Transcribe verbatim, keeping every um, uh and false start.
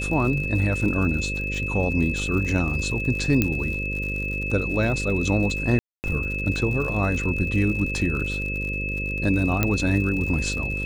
fun and half in earnest, she called me Sir John so continually that at last I was almost angry with her until her eyes were bedewed with tears, and then I was angry with myself.